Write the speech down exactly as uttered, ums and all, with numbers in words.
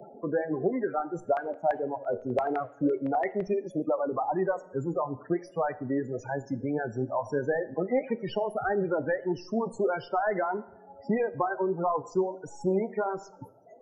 Und der herumgerannt ist, seinerzeit ja noch als Designer für Nike tätig, mittlerweile bei Adidas. Das ist auch ein Quick-Strike gewesen, das heißt, die Dinger sind auch sehr selten. Und ihr kriegt die Chance, einen dieser seltenen Schuhe zu ersteigern, hier bei unserer Auktion Sneakers